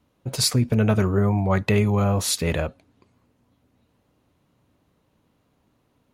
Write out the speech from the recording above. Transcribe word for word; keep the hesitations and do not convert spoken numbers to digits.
went to sleep in another room while Daywell stayed up.